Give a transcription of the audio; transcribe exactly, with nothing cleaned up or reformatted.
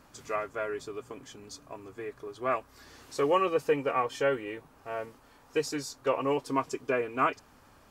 to drive various other functions on the vehicle as well. So one other thing that I'll show you, um, this has got an automatic day and night.